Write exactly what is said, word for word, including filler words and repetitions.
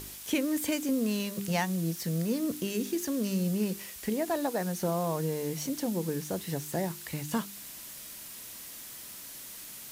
김세진님, 양미숙님, 이희숙님이 들려달라고 하면서 네, 신청곡을 써주셨어요. 그래서